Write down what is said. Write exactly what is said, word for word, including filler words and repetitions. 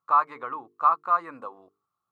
ಕಾಗೆಗಳು ಕಾಕಾ ಎಂದವು.